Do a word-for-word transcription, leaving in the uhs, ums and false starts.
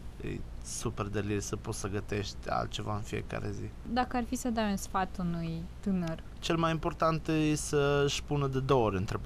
e super delir să poți să gătești altceva în fiecare zi. Dacă ar fi să dai un sfat unui tânăr? Cel mai important e să-și pună de două ori întrebări.